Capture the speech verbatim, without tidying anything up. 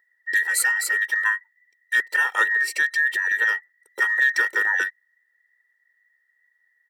ദിവസാവസാനിക്കുന്ന എത്ര administrative ജോലികളാ complete ആക്കാറുള്ളത്?